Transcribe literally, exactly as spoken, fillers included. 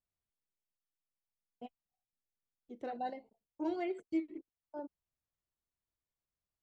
que trabalha com esse tipo de